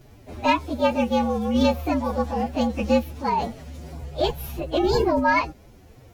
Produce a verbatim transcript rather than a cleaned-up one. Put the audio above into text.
back together again, we'll reassemble the whole thing for display. It's, it means a lot